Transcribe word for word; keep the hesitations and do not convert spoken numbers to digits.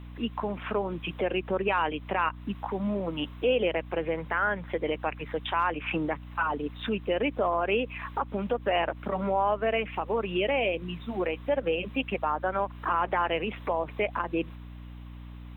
i confronti territoriali tra i comuni e le rappresentanze delle parti sociali, sindacali sui territori, appunto per promuovere e favorire misure e interventi che vadano a dare risposte a dei